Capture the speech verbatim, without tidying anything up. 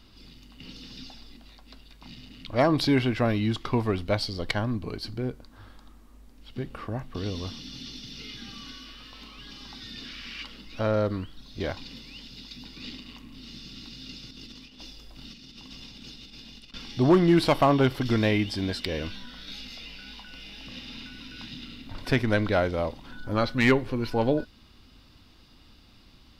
I am seriously trying to use cover as best as I can, but it's a bit, it's a bit crap, really. Um, yeah. The one use I found for grenades in this game, taking them guys out, and that's me up for this level.